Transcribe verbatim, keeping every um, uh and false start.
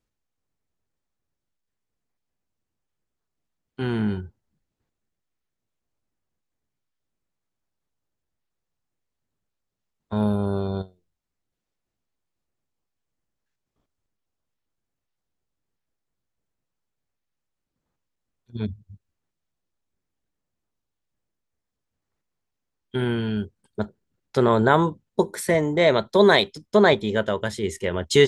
うん。あー、うん。うん。ま、その、南北線で、まあ、都内、都都内って言い方はおかしいですけど、まあ、中